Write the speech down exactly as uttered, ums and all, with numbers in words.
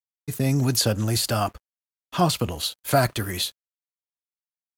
everything would suddenly stop. Hospitals, factories.